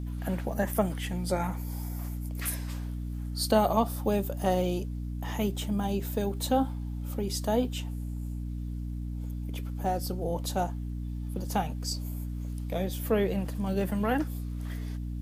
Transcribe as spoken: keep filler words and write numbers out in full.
and what their functions are. Start off with a H M A filter, three stage, which prepares the water for the tanks. Goes through into my living room.